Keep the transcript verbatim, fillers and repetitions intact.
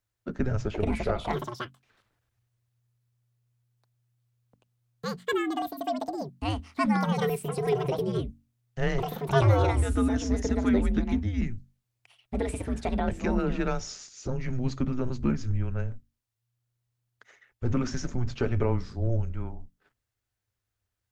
A criança achando chato. Ah, não, minha adolescência foi muito querido. É, ah, não, minha adolescência foi muito querido. Minha adolescência foi muito Charlie Brown. Aquela geração de música dos anos dois mil, né? Minha adolescência foi muito Charlie Brown Júnior